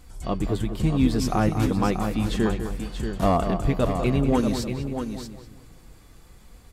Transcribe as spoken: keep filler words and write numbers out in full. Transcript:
Uh, because we can use this I D to mic feature uh, and pick up anyone you see.